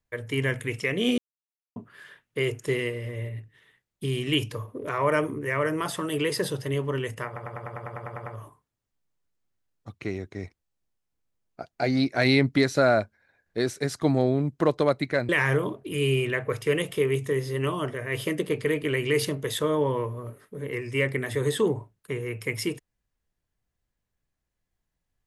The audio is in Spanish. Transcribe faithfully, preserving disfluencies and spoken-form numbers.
convertir al cristianismo, este, y listo. Ahora, de ahora en más son una iglesia sostenida por el Estado. Ok, ok. A- Ahí, ahí empieza, es, es como un proto-Vaticano. Claro, y la cuestión es que, viste, dice, no, la- hay gente que cree que la iglesia empezó el día que nació Jesús, que, que existe